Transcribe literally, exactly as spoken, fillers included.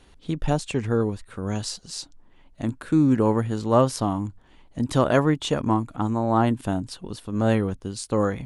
He pestered her with caresses and cooed over his love song until every chipmunk on the line fence was familiar with his story.